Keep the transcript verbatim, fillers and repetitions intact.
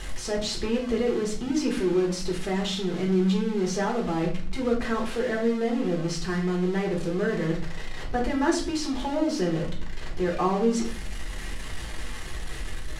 such speed that it was easy for Woods to fashion an ingenious alibi to account for every minute of his time on the night of the murder. But there must be some holes in it. There always